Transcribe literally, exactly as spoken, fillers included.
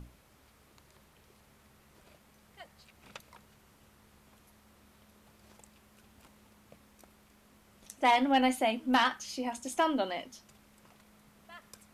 Then when I say mat, she has to stand on it.